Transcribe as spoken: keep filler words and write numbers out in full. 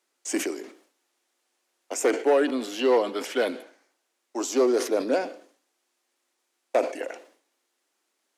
si fillim. Pastaj po i në zgjohen dhe të flenë, kur zgjohet dhe flenë ne, ta tjera.